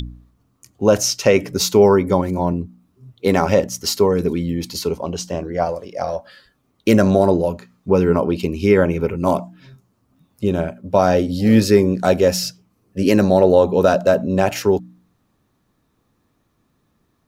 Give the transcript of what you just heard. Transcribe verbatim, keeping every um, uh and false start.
let's take the story going on in our heads, the story that we use to sort of understand reality, our inner monologue, whether or not we can hear any of it or not. You know, by using, I guess, the inner monologue or that that natural